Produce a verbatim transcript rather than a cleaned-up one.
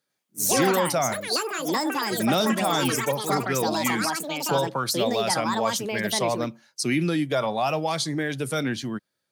Zero times. None times. None times the Buffalo Bills used twelve personnel last time the Washington Commanders saw them. So even though you've got a lot of Washington Commanders defenders who were